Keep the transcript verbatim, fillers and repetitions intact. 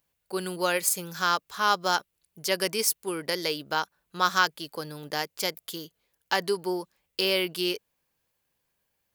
ꯀꯨꯟꯋꯔ ꯁꯤꯡꯍ ꯐꯥꯕ ꯖꯒꯗꯤꯁꯄꯨꯔꯗ ꯂꯩꯕ ꯃꯍꯥꯛꯀꯤ ꯀꯣꯅꯨꯡꯗ ꯆꯠꯈꯤ, ꯑꯗꯨꯕꯨ ꯑꯦꯔꯒꯤ